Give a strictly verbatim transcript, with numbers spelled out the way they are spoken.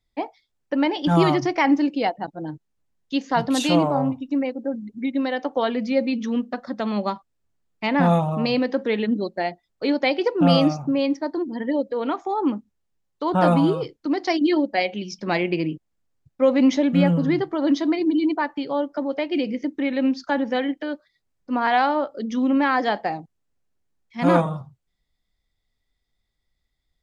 तो मैंने इसी वजह हाँ। से कैंसिल किया था अपना, कि इस साल तो मैं दे अच्छा। नहीं पाऊंगी, क्योंकि मेरे को तो, क्योंकि मेरा तो कॉलेज ही अभी जून तक खत्म होगा, है ना। हाँ मई हाँ में तो प्रीलिम्स होता है, और ये होता है कि जब मेंस हाँ मेंस का तुम भर रहे होते हो ना फॉर्म, तो हाँ तभी हाँ। तुम्हें चाहिए होता है एटलीस्ट तुम्हारी डिग्री, प्रोविंशियल भी या कुछ भी। हम्म। तो प्रोविंशियल मेरी मिल ही नहीं पाती, और कब होता है कि जैसे प्रीलिम्स का रिजल्ट तुम्हारा जून में आ जाता है है ना। हाँ